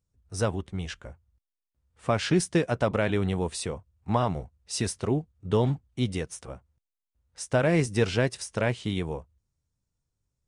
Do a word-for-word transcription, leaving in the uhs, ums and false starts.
Зовут Мишка. Фашисты отобрали у него все: маму, сестру, дом и детство. Стараясь держать в страхе его,